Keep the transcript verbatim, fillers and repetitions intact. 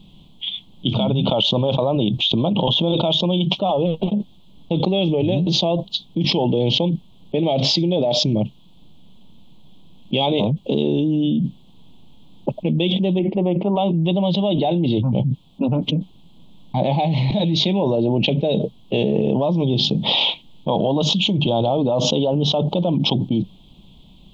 Icardi'yi karşılamaya falan da gitmiştim ben. Osimhen'i karşılamaya gittik abi. Takılıyoruz böyle. Hı. Saat üç oldu en son. Benim ertesi günde dersim var. Yani e, bekle bekle bekle lan dedim, acaba gelmeyecek mi? Hani şey mi oldu acaba, uçakta e, vaz mı geçti? Olası çünkü yani abi, Galatasaray'a gelmesi hakikaten çok büyük